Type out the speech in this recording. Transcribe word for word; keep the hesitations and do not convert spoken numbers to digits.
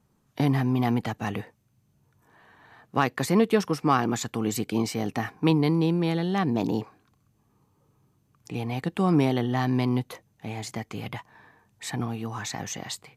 Enhän minä mitä päly. Vaikka se nyt joskus maailmassa tulisikin sieltä, minne niin mielellään meni. Lieneekö tuo mielellään mennyt, eihän sitä tiedä, sanoi Juha säyseästi.